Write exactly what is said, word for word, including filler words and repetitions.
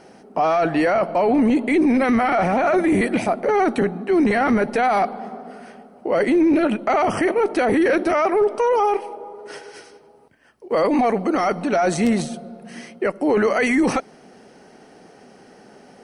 قال يا قوم إنما هذه الحياة الدنيا متاع وإن الآخرة هي دار القرار. وعمر بن عبد العزيز يقول أيها